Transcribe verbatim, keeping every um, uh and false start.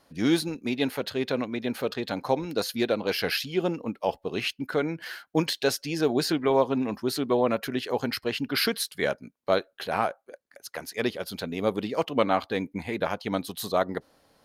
seriösen Medienvertretern und Medienvertretern kommen, dass wir dann recherchieren und auch berichten können und dass diese Whistleblowerinnen und Whistleblower natürlich auch entsprechend geschützt werden. Weil klar, ganz ehrlich, als Unternehmer würde ich auch drüber nachdenken, hey, da hat jemand sozusagen